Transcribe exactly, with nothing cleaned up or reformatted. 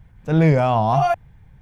จะเหลือเหรอ